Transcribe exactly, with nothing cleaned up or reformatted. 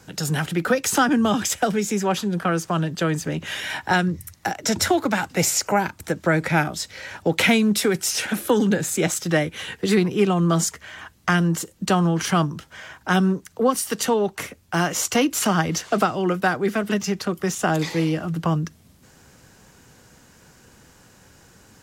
it doesn't have to be quick. Simon Marks, L B C's Washington correspondent, joins me um, uh, to talk about this scrap that broke out or came to its fullness yesterday between Elon Musk and Donald Trump. Um, what's the talk uh, stateside about all of that? We've had plenty of talk this side of the of the pond.